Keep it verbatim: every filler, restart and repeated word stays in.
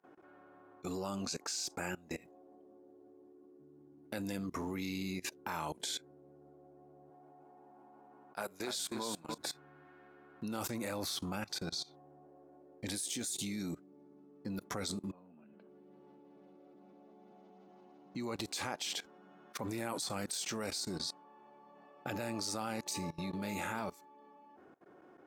your lungs expanded, and then breathe out. At this moment, nothing else matters. It is just you in the present moment. You are detached from the outside stresses and anxiety you may have